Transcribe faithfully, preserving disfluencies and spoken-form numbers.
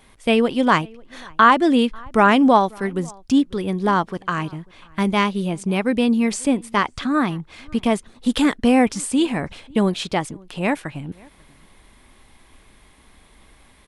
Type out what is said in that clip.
Say what you like. I believe Brian Walford was deeply in love with Ida, and that he has never been here since that time, because he can't bear to see her, knowing she doesn't care for him.